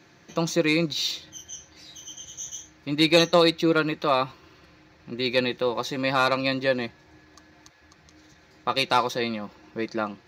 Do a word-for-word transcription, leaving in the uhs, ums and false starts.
itong syringe. Hindi ganito itsura nito ah. Hindi ganito kasi may harang yan dyan eh. Pakita ko sa inyo. Wait lang.